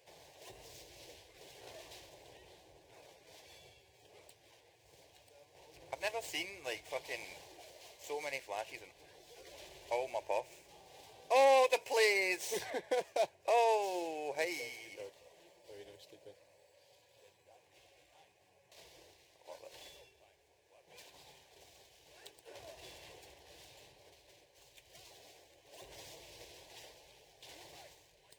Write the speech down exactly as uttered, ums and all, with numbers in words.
I've never seen, like, fucking so many flashes and all my puff. Oh, the plays! Oh, hey! Very no stupid.